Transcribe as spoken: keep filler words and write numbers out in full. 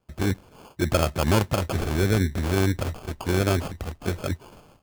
de, de para tomar, para que se deben, se deben, para que se quieran, se protejan.